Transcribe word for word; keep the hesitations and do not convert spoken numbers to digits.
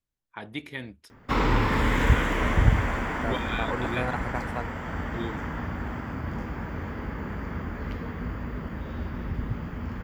هديك هنت. طب اقول لك انا حاجه احسن. قول.